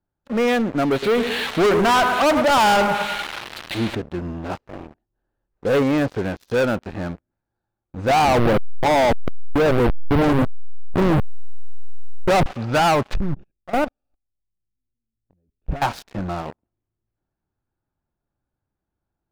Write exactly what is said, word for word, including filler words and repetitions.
men, number three, were not of God, he could do nothing. They answered and said unto him, Thou wast altogether born of dost thou teach us? They cast him out.